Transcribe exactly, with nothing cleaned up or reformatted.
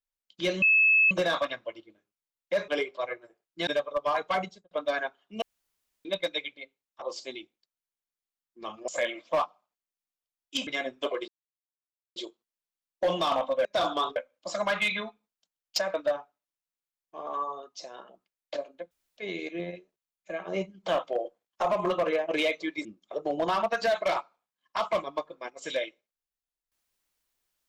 എന്തിനാ ഞാൻ പഠിക്കുന്നത്? ഞങ്ങളീ പറയുന്നത് ഞാൻ പഠിച്ചിട്ട് ഇപ്പൊ എന്താ നിങ്ങൾക്ക് എന്താ കിട്ടിയ അവസ്ഥയിൽ നമ്മ സെൽഫാ. ഈ ഞാൻ എന്ത് പഠിച്ചു? ഒന്നാമത്തത് എട്ടാമത്തെ പുസ്തകം മാറ്റി വയ്ക്കൂ. ചാപ്റ്റർ എന്താ? ആ ചാപ്റ്ററിന്റെ പേര് എന്താപ്പോ? അപ്പൊ നമ്മള് പറയാ റിയാക്ടിവിറ്റി. അത് മൂന്നാമത്തെ ചാപ്റ്ററാ. അപ്പൊ നമുക്ക് മനസ്സിലായി